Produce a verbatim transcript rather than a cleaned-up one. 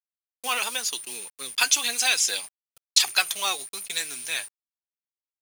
통화를 하면서도 판촉 행사였어요. 잠깐 통화하고 끊긴 했는데